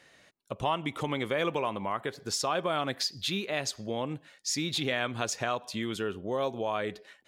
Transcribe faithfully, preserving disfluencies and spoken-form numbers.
Upon becoming available on the market, the Sibionics G S one C G M has helped users worldwide